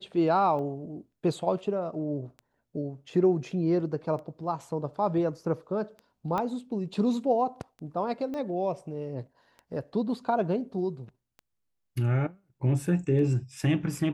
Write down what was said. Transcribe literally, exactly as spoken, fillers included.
vê, ah, o pessoal tira o, o, tira o dinheiro daquela população da favela, dos traficantes, mas os políticos tiram os votos. Então é aquele negócio, né? É tudo, os caras ganham tudo. Ah, com certeza. Sempre, sempre